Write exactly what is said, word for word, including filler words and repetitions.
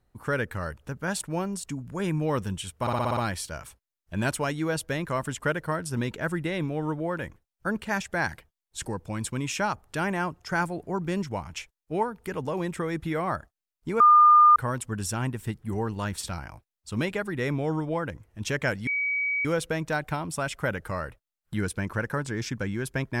Credit card. The best ones do way more than just buy, buy, buy stuff. And that's why U S Bank offers credit cards that make every day more rewarding. Earn cash back. Score points when you shop, dine out, travel, or binge watch. Or get a low intro A P R. U S cards were designed to fit your lifestyle. So make every day more rewarding. And check out usbank.com slash credit card. U S Bank credit cards are issued by U S Bank